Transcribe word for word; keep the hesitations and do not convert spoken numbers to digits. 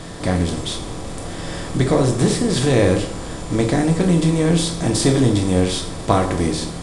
mechanisms. Because this is where mechanical engineers and civil engineers part ways.